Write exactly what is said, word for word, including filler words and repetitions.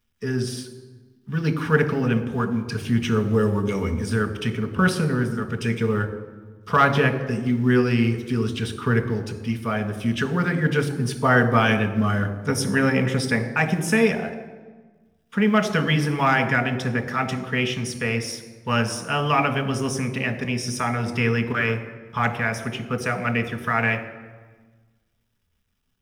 is really critical and important to future of where we're going? Is there a particular person or is there a particular project that you really feel is just critical to DeFi in the future, or that you're just inspired by and admire? That's really interesting. I can say uh, pretty much the reason why I got into the content creation space was a lot of it was listening to Anthony Sassano's Daily Gwei podcast, which he puts out Monday through Friday.